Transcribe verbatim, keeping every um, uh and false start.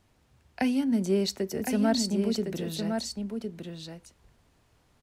А я надеюсь, что тетя Марш не будет брюзжать.